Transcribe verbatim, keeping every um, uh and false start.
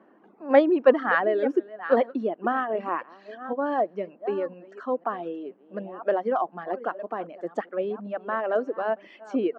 ไม่มีปัญหาเลยรู้สึกละเอียดมากเลยค่ะเพราะว่าอย่างเตียงเข้าไปมันเวลาที่เราออกมาแล้วกลับเข้าไปเนี่ยจะจัดไว้เนียบมากแล้วรู้สึกว่าฉีด